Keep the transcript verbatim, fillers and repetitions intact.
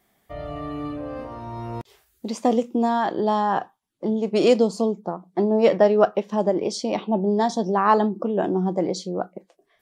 رسالتنا للي بإيده سلطة إنه يقدر يوقف هذا الإشي، إحنا بنناشد العالم كله إنه هذا الإشي يوقف.